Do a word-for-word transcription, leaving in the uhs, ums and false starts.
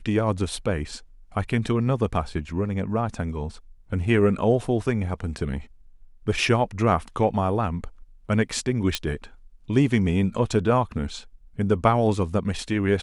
fifty yards of space, I came to another passage running at right angles, and here an awful thing happened to me. The sharp draught caught my lamp and extinguished it, leaving me in utter darkness, in the bowels of that mysterious